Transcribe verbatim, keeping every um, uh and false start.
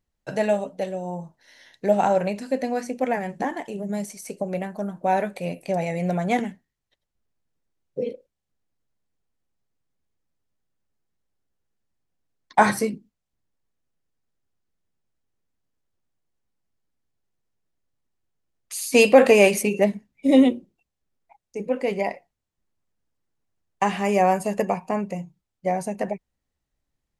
de los, de los, los adornitos que tengo así por la ventana y vos me decís si combinan con los cuadros que, que vaya viendo mañana. Ah, sí. Sí, porque ya hiciste. Sí, porque ya, ajá, ya avanzaste bastante. Ya avanzaste bastante.